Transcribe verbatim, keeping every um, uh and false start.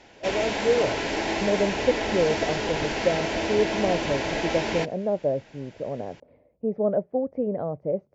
Around Europe, more than six years after his death, George Michael is getting another huge honour. He's one of fourteen artists